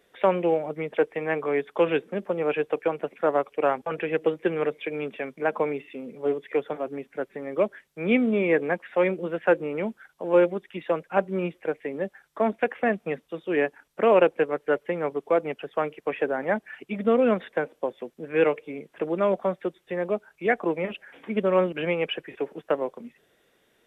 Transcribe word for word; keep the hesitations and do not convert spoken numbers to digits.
Sądu Administracyjnego jest korzystny, ponieważ jest to piąta sprawa, która kończy się pozytywnym rozstrzygnięciem dla Komisji Wojewódzkiego Sądu Administracyjnego. Niemniej jednak w swoim uzasadnieniu Wojewódzki Sąd Administracyjny konsekwentnie stosuje proreprywatyzacyjną wykładnię przesłanki posiadania, ignorując w ten sposób wyroki Trybunału Konstytucyjnego, jak również ignorując brzmienie przepisów ustawy o Komisji.